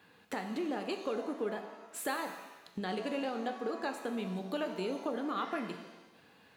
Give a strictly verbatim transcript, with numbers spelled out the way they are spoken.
తండ్రిలాగే కొడుకు కూడా. సార్, నలుగురిలో ఉన్నప్పుడు కాస్త మీ ముక్కులో దేవుకోవడం ఆపండి.